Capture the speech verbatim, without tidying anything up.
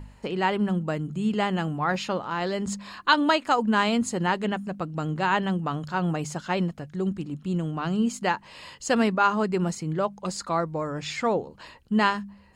sa ilalim ng bandila ng Marshall Islands ang may kaugnayan sa naganap na pagbanggaan ng bangkang may sakay na tatlong Pilipinong mangingisda sa may Bajo de Masinloc o Scarborough Shoal na